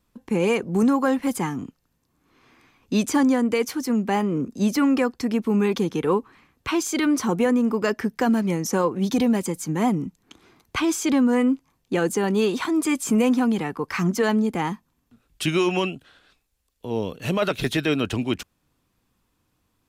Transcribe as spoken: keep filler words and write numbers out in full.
협회 문호걸 회장. 이천 년대 초중반 이종격투기 붐을 계기로 팔씨름 저변 인구가 급감하면서 위기를 맞았지만 팔씨름은 여전히 현재 진행형이라고 강조합니다. 지금은 어, 해마다 개최되는 전국의